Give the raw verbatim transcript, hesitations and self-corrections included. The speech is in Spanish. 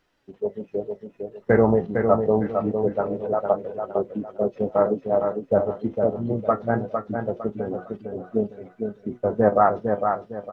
pero me, pero me, pero me, también la parte de la parte de la parte de la muy bacana, bacana, pistas de rap, de rap, de rap.